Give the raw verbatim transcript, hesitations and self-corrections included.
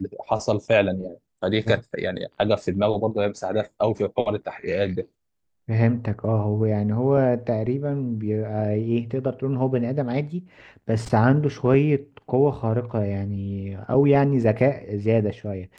حصل فعلا يعني. فدي كانت يعني حاجه في دماغه برضه، هي مساعدة قوي في حوار التحقيقات ده. فهمتك. اه هو يعني هو تقريبا بيبقى ايه، تقدر تقول ان هو بني ادم عادي بس عنده شوية قوة خارقة يعني، او يعني ذكاء زيادة شوية.